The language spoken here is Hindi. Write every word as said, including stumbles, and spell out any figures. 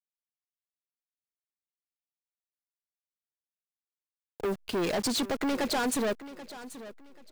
ओके, अच्छा चिपकने का चांस रखने का चांस रखने का